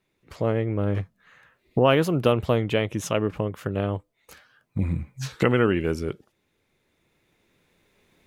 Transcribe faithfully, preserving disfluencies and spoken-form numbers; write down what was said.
playing my. Well, I guess I'm done playing janky Cyberpunk for now. Mm-hmm. I'm gonna revisit.